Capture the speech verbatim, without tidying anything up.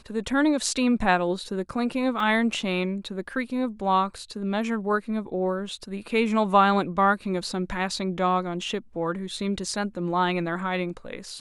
to the turning of steam paddles, to the clinking of iron chain, to the creaking of blocks, to the measured working of oars, to the occasional violent barking of some passing dog on shipboard who seemed to scent them lying in their hiding place.